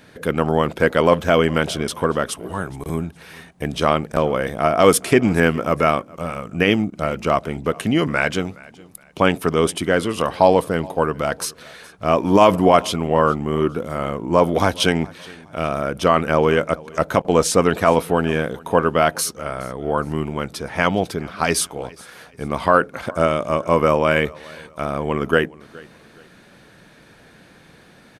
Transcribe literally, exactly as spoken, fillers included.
A number one pick. I loved how he mentioned his quarterbacks, Warren Moon and John Elway. I, I was kidding him about uh, name uh, dropping, but can you imagine playing for those two guys? Those are Hall of Fame quarterbacks. Uh, loved watching Warren Moon. Uh, loved watching uh, John Elway. A, a couple of Southern California quarterbacks. Uh, Warren Moon went to Hamilton High School in the heart uh, of L A. Uh, one of the great